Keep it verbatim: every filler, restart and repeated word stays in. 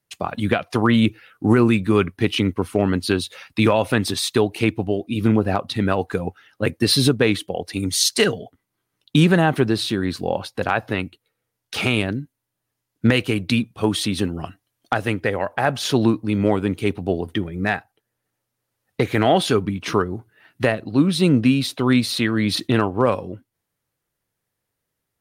spot. You got three really good pitching performances. The offense is still capable even without Tim Elko. Like, this is a baseball team still, even after this series lost, that I think can make a deep postseason run. I think they are absolutely more than capable of doing that. It can also be true that losing these three series in a row